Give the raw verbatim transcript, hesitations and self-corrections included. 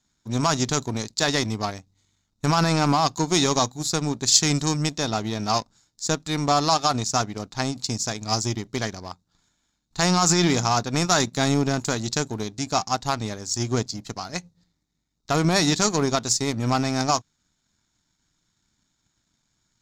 မြန်မာရေထွက်ကုန်နဲ့ကြိုက်ရိုက်နေပါတယ်မြန်မာနိုင်ငံမှာကိုဗစ်ရောဂါကူးစက်မှုတစ်ချိန်ထိုးမြင့်တက်လာပြီးတဲ့နောက်စက်တင်ဘာလကနေစပြီးတော့ထိုင်းချင်းဆိုင်ငါးဈေးတွေပိတ်လိုက်တာပါထိုင်းငါးဈေးတွေဟာတနင်္သာရီကမ်းရိုးတန်းထွက်ရေထွက်ကုန်တွေအဓိကအားထားနေရတဲ့ဈေးကွက်ကြီးဖြစ်ပါတယ်ဒါပေမဲ့ရေထွက်ကုန်တွေကတစ်စင်းမြန်မာနိုင်ငံက